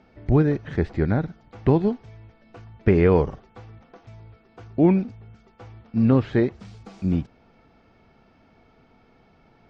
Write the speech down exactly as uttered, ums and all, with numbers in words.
puede gestionar todo peor. Un no sé ni